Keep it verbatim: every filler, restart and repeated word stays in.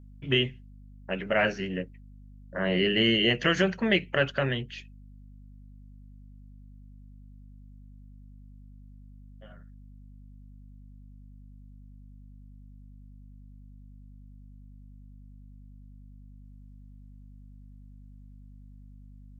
B, lá de Brasília. Aí ele entrou junto comigo praticamente.